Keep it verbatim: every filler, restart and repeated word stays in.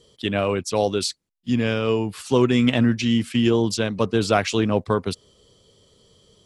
you know, it's all this, you know, floating energy fields, and but there's actually no purpose.